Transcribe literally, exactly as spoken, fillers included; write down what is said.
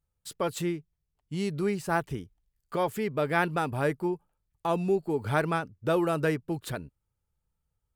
यसपछि यी दुई साथी कफी बगानमा भएको अम्मुको घरमा दौडँदै पुग्छन्।